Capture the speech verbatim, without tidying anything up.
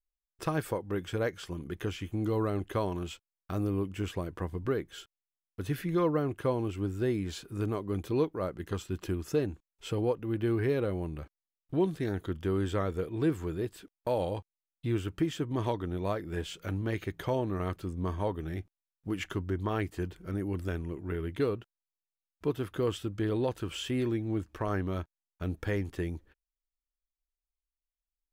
Typhop bricks are excellent because you can go around corners and they look just like proper bricks. But if you go around corners with these, they're not going to look right because they're too thin. So what do we do here, I wonder? One thing I could do is either live with it or use a piece of mahogany like this and make a corner out of the mahogany, which could be mitered and it would then look really good. But of course there'd be a lot of sealing with primer and painting.